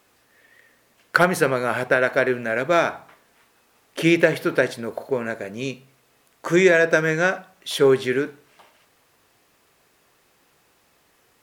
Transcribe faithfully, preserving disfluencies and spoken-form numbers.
神様が働かれるならば、聞いた人たちの心の中に悔い改めが生じる。